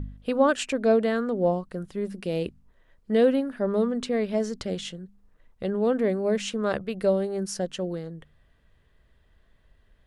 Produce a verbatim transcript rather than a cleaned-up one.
He watched her go down the walk and through the gate, noting her momentary hesitation and wondering where she might be going in such a wind.